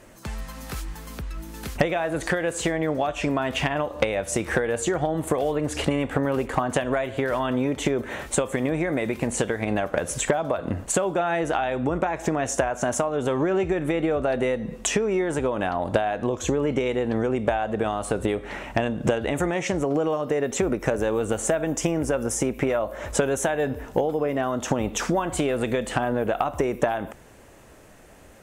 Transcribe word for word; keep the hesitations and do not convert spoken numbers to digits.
Hey guys, it's Curtis here and you're watching my channel, A F C Curtis, your home for all things Canadian Premier League content right here on YouTube. So if you're new here, maybe consider hitting that red subscribe button. So guys, I went back through my stats and I saw there's a really good video that I did two years ago now that looks really dated and really bad, to be honest with you. And the information's a little outdated too because it was the seven teams of the C P L. So I decided all the way now in twenty twenty it was a good time there to update that.